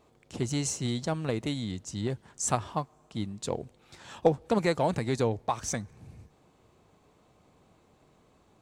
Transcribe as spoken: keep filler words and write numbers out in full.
其次是陰利的兒子撒克建造。好，今日嘅講題叫做百姓。